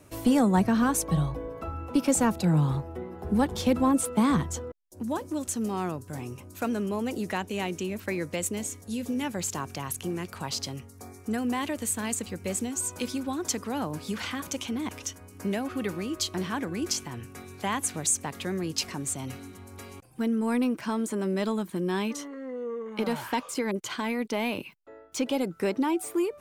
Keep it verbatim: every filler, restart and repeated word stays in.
feel like a hospital. Because after all, what kid wants that? What will tomorrow bring? From the moment you got the idea for your business, you've never stopped asking that question. No matter the size of your business, if you want to grow, you have to connect. Know who to reach and how to reach them. That's where Spectrum Reach comes in. When morning comes in the middle of the night, it affects your entire day. To get a good night's sleep,